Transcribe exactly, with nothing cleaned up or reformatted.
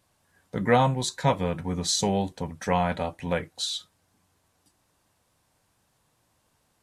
The ground was covered with the salt of dried-up lakes.